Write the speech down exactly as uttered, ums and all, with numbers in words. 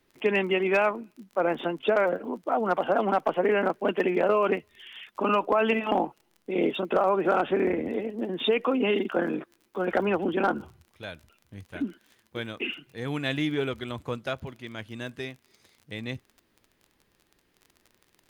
tienen vialidad para ensanchar una pasarela, una pasarela en los puentes ligadores, con lo cual, digamos, eh, son trabajos que se van a hacer en, en seco y, y con el con el camino funcionando. Claro, ahí está. Bueno, es un alivio lo que nos contás, porque imagínate en este